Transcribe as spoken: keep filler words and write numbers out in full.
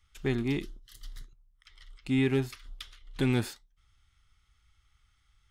belgi girizdiniz.